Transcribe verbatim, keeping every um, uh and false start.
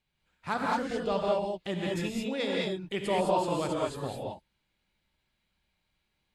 have a triple-double, and the team win, it's all Russell Westbrook's fault.